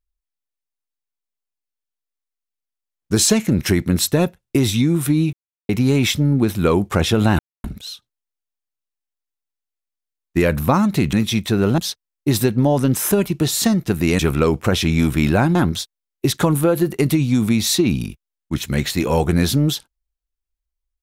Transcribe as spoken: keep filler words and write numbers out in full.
The second treatment step is U V radiation with low-pressure lamps. The advantage to the lamps is that more than thirty percent of the energy of low-pressure U V lamps is converted into U V C, which makes the organisms